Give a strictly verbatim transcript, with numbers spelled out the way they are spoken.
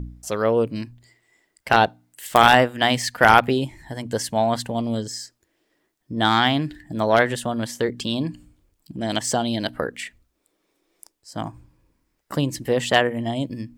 the road and caught five nice crappie. I think the smallest one was nine, and the largest one was thirteen, and then a sunny and a perch. So, cleaned some fish Saturday night, and